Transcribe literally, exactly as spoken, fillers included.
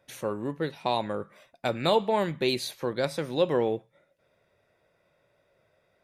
for Rupert Palmer, a Melbourne-based progressive Liberal.